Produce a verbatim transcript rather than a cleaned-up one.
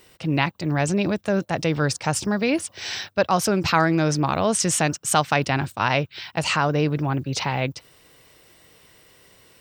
connect and resonate with those, that diverse customer base, but also empowering those models to self-identify as how they would want to be tagged.